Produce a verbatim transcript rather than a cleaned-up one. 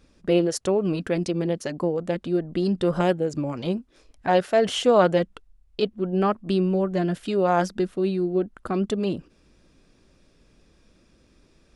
Bayless told me twenty minutes ago that you had been to her this morning. I felt sure that it would not be more than a few hours before you would come to me.